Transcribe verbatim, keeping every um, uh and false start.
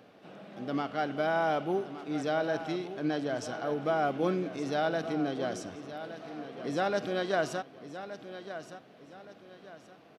عندما قال باب إزالة النجاسة أو باب إزالة النجاسة، إزالة نجاسة إزالة نجاسة إزالة نجاسة